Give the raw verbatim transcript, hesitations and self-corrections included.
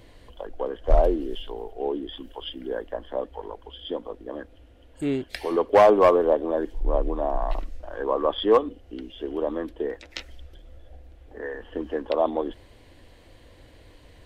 tal cual está, y eso hoy es imposible de alcanzar por la oposición prácticamente. Mm. Con lo cual va a haber alguna, alguna evaluación y seguramente eh, se intentará modificar